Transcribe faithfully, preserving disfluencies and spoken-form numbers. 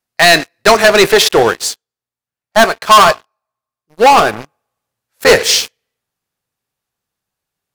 and don't have any fish stories. Haven't caught one fish.